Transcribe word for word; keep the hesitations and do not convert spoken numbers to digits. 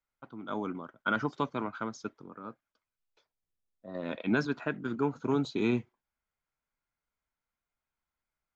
من اول مره. انا شفته اكتر من خمس ست مرات. آه الناس بتحب في جيم اوف ثرونز ايه؟